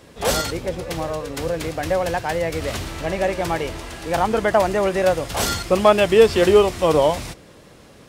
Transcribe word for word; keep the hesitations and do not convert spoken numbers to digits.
D K Shivakumar ಅವ್ರ ಊರಲ್ಲಿ ಬಂಡೆಗಳೆಲ್ಲ ಖಾಲಿಯಾಗಿದೆ, ಗಣಿಗಾರಿಕೆ ಮಾಡಿ ಈಗ ರಾಮದುರ್ಗ ಬೆಟ್ಟ ಒಂದೇ ಉಳಿದಿರೋದು. ಸನ್ಮಾನ್ಯ ಬಿ ಎಸ್ ಯಡಿಯೂರಪ್ಪನವರು